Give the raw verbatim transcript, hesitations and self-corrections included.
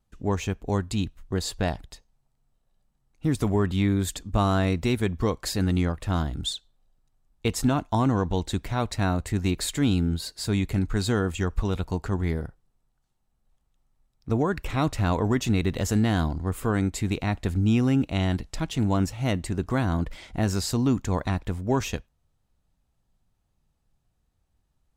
worship, or deep respect. Here's the word used by David Brooks in the New York Times. It's not honorable to kowtow to the extremes so you can preserve your political career. The word kowtow originated as a noun, referring to the act of kneeling and touching one's head to the ground as a salute or act of worship.